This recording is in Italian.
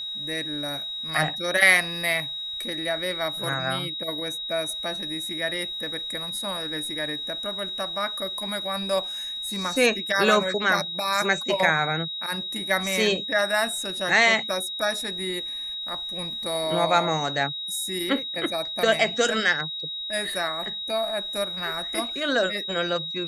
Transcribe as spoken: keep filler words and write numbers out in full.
del Eh, maggiorenne che gli aveva no, no. fornito questa specie di sigarette, perché non sono delle sigarette, è proprio il tabacco, è come quando si Sì, lo masticavano il fumavano, si tabacco masticavano. Sì, anticamente, adesso c'è eh, questa specie di, nuova appunto, moda. sì, To- È esattamente, tornato. esatto, è tornato. Io lo- E non l'ho più